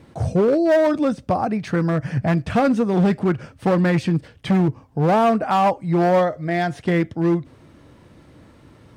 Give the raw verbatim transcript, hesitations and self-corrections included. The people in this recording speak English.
cordless body trimmer, and tons of the liquid formations to round out your Manscaped routine.